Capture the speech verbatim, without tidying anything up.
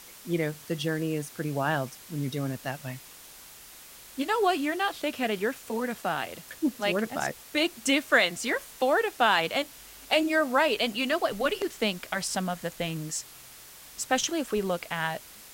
You know, the journey is pretty wild when you're doing it that way. You know what? You're not thick-headed, you're fortified. Like, that's a Fortified. big difference. You're fortified, and and you're right, and you know what? What do you think are some of the things, especially if we look at